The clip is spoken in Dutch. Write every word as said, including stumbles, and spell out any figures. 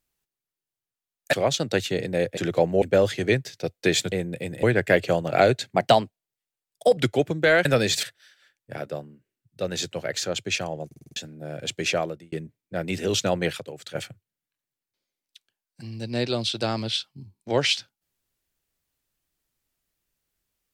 Verrassend dat je in de, natuurlijk al mooi België wint. Dat is in, in, in daar kijk je al naar uit. Maar dan op de Koppenberg. En dan is het, ja, dan, dan is het nog extra speciaal. Want het is een, een speciale die je nou, niet heel snel meer gaat overtreffen. En de Nederlandse dames worst.